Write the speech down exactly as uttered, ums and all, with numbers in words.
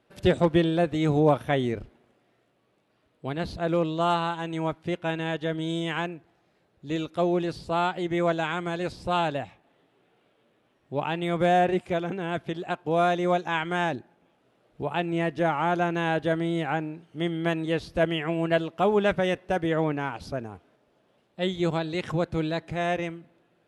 نفتح بالذي هو خير، ونسأل الله أن يوفقنا جميعا للقول الصائب والعمل الصالح، وأن يبارك لنا في الأقوال والأعمال، وأن يجعلنا جميعا ممن يستمعون القول فيتبعون أحسنه. أيها الإخوة الأكارم،